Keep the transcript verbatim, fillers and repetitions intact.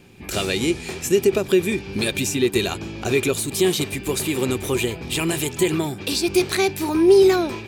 Travailler, ce n'était pas prévu, mais Apicil était là. Avec leur soutien, j'ai pu poursuivre nos projets. J'en avais tellement. Et j'étais prêt pour mille ans.